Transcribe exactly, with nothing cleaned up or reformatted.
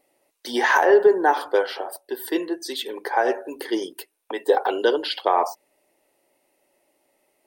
Die halbe Nachbarschaft befindet sich im kalten Krieg mit der anderen Straße.